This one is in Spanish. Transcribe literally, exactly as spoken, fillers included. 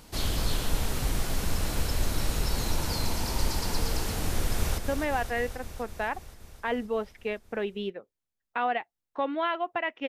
Esto me va a teletransportar al bosque prohibido. Ahora, ¿cómo hago para que